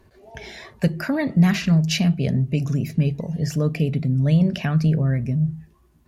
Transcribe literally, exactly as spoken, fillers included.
The current national champion big leaf maple is located in Lane County, Oregon.